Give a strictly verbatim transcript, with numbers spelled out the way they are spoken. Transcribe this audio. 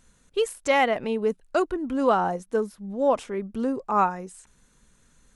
He stared at me with open blue eyes, those watery blue eyes.